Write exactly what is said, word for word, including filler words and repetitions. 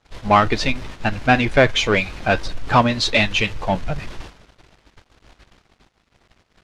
Marketing and Manufacturing at Cummins Engine Company.